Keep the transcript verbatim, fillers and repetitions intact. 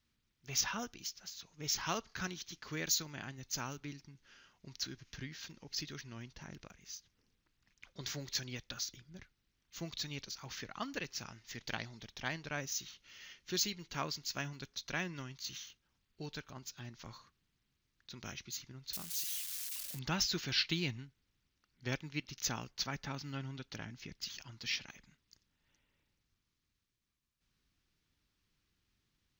Weshalb ist das so? Weshalb kann ich die Quersumme einer Zahl bilden, um zu überprüfen, ob sie durch neun teilbar ist? Und funktioniert das immer? Funktioniert das auch für andere Zahlen, für dreihundertdreiunddreißig, für siebentausendzweihundertdreiundneunzig oder ganz einfach zum Beispiel siebenundzwanzig? Um das zu verstehen, werden wir die Zahl zweitausendneunhundertdreiundvierzig anders schreiben.